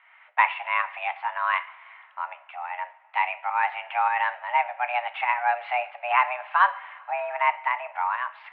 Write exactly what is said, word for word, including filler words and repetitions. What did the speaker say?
Smashing out for you tonight. I'm enjoying them. Danny Bry's enjoying them, and everybody in the chat room seems to be having fun. We even had Danny Bry up